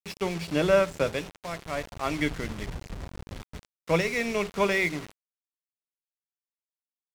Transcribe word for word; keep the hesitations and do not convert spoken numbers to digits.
Richtung schnelle Verwendbarkeit angekündigt. Kolleginnen und Kollegen,